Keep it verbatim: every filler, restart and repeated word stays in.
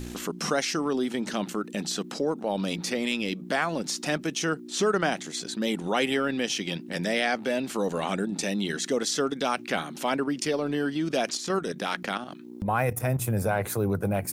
For pressure relieving comfort and support while maintaining a balanced temperature, Serta mattresses made right here in Michigan, and they have been for over one hundred ten years. Go to Serta dot com. Find a retailer near you. That's Serta dot com. My attention is actually with the next